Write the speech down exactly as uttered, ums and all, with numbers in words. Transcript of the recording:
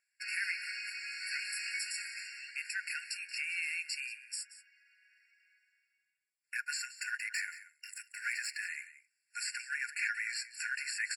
Intercounty K A Ts. Episode thirty-two of The Greatest Day. The story of Carrie's thirty-six